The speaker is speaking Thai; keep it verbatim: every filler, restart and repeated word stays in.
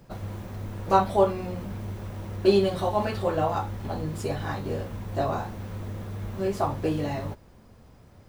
บางคนปีหนึ่งเขาก็ไม่ทนแล้วอ่ะมันเสียหายเยอะแต่ว่าเฮ้ยสองปีแล้ว